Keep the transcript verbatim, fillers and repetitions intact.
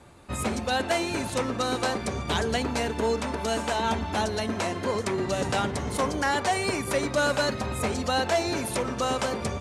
செய்வதை சொல்பவர் கலைஞர் ஒருவர்தான், கலைஞர் ஒருவர்தான். சொன்னதை செய்பவர், செய்வதை சொல்பவர்